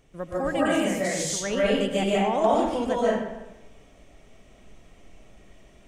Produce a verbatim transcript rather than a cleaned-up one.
Reporting is very straight. They get all the people that